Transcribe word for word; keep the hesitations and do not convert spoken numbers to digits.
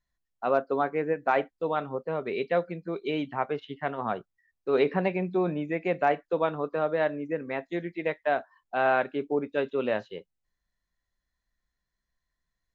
আবার তোমাকে যে দায়িত্ববান হতে হবে এটাও কিন্তু এই ধাপে শেখানো হয়। তো এখানে কিন্তু নিজেকে দায়িত্ববান হতে হবে আর নিজের ম্যাচুরিটির একটা আহ, আর কি পরিচয় চলে আসে।